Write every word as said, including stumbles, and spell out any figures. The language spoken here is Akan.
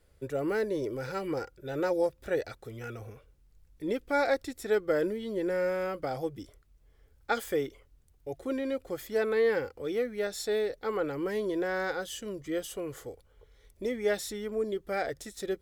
Dramani Mahama na na wɔpere akonnwa no ho. Nnipa atitire baanu yi nyinaa baa hɔ bi. Afei, Okunini Kofi Annan a ɔyɛ wiase amanaman nyinaa asomdwoe somfo. Ne wiase yi mu nnipa atitire